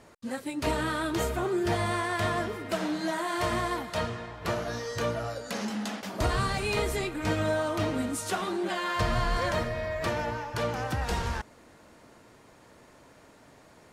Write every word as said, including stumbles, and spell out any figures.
Nothing comes from love but love. Why is it growing stronger?